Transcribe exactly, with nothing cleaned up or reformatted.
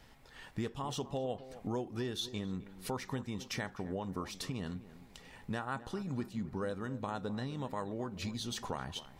The Apostle Paul wrote this in First Corinthians chapter one, verse ten. Now I plead with you, brethren, by the name of our Lord Jesus Christ,